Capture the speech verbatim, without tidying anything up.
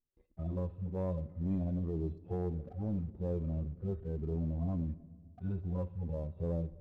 I lost the ball. For me, I never was told, like, I only played when I was a first grade, but when I was in the army, I just lost the ball. So like,